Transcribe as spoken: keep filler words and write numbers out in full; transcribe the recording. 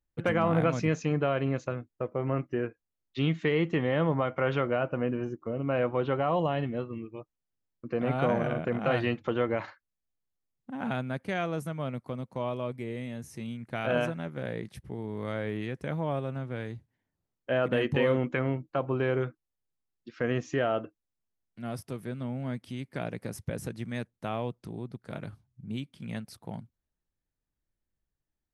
Pô, pegar um demais, negocinho mano. assim da horinha, sabe? Só pra manter. De enfeite mesmo, mas pra jogar também de vez em quando, mas eu vou jogar online mesmo, não vou, não tem nem como, né? Não Ah, tem muita gente ah, pra jogar. ah, naquelas, né, mano? Quando cola alguém assim em casa, É, né, velho? Tipo, aí até rola, né, velho? é, Que nem, daí tem pô, um, tem um tabuleiro diferenciado. nossa, tô vendo um aqui, cara, que as peças de metal, tudo, cara, mil e quinhentos conto.